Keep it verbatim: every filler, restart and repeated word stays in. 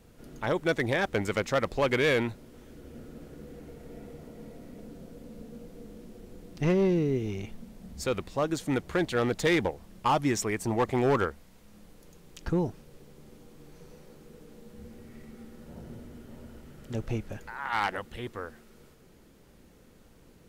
I hope nothing happens if I try to plug it in. Hey! So the plug is from the printer on the table. Obviously it's in working order. Cool. No paper. Ah, no paper.